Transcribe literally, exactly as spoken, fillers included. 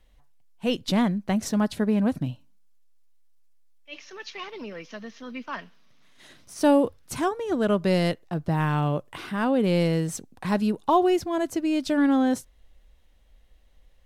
Hey, Jen, thanks so much for being with me. Thanks so much for having me, Lisa. This will be fun. So tell me a little bit about how it is. Have you always wanted to be a journalist?